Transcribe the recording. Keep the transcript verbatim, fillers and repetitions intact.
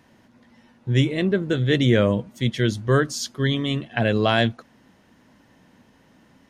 The end of the video features Bert screaming at a live